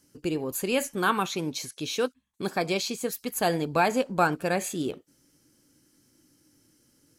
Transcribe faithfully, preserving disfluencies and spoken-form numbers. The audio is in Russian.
перевод средств на мошеннический счет, находящийся в специальной базе Банка России.